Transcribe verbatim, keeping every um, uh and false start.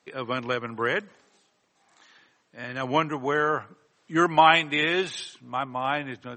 of unleavened bread. And I wonder where your mind is. My mind is